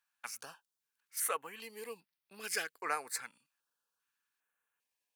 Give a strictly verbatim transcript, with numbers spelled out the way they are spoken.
हाँस्दा सबैले मेरो मजाक उडाउँछन्।